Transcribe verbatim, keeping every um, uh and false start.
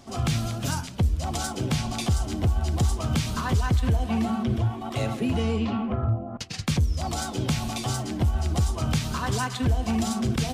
I'd like to love you every day. I'd like to love you.